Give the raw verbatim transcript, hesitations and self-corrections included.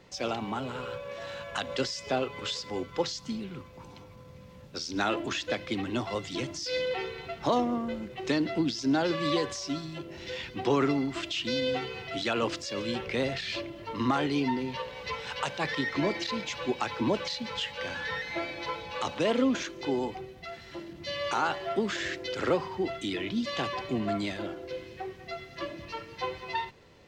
Celá malá a dostal už svou postýlku. Znal už taky mnoho věcí. Ho, ten už znal věcí, borůvčí, jalovcový keř, maliny a taky kmotřičku a kmotřička a berušku. A už trochu i lítat uměl.